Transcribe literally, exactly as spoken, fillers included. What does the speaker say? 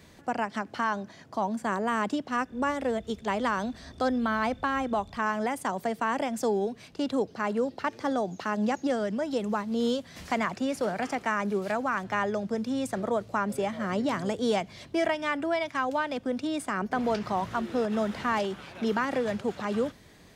ปรักหักพังของศาลาที่พักบ้านเรือนอีกหลายหลังต้นไม้ป้ายบอกทางและเสาไฟฟ้าแรงสูงที่ถูกพายุพัดถล่มพังยับเยินเมื่อเย็นวานนี้ขณะที่ส่วนราชการอยู่ระหว่างการลงพื้นที่สำรวจความเสียหายอย่างละเอียดมีรายงานด้วยนะคะว่าในพื้นที่สามตำบลของอำเภอโนนไทยมีบ้านเรือนถูกพายุ